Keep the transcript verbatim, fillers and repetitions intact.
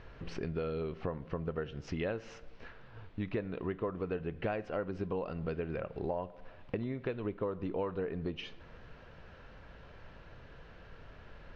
in the from from the version C S. You can record whether the guides are visible and whether they're locked, and you can record the order in which